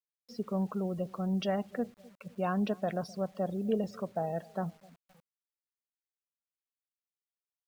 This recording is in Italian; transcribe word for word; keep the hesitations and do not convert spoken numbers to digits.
Si conclude con Jack che piange per la sua terribile scoperta.